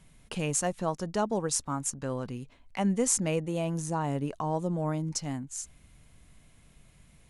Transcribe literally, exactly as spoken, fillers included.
case, I felt a double responsibility, and this made the anxiety all the more intense.